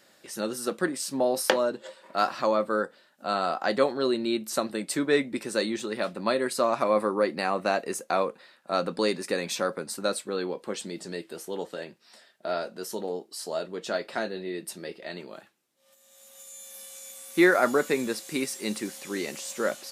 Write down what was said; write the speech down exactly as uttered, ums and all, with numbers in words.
So now this is a pretty small sled, uh, however, uh, I don't really need something too big because I usually have the miter saw. However, right now that is out, uh, the blade is getting sharpened, so that's really what pushed me to make this little thing, uh, this little sled, which I kind of needed to make anyway. Here I'm ripping this piece into three inch strips.